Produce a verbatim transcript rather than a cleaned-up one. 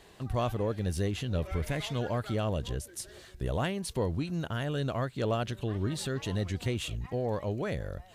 Nonprofit organization of professional archaeologists, the Alliance for Weeden Island Archaeological Research and Education, or AWARE,